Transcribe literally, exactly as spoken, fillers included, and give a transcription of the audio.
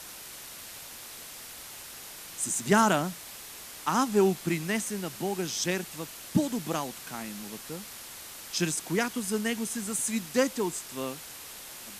С вяра Авел принесе на Бога жертва по-добра от Каиновата, чрез която за него се засвидетелства